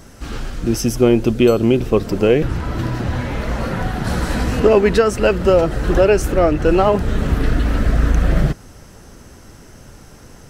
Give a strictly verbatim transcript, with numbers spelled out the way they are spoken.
This is going to be our meal for today. So we just left the, the restaurant and now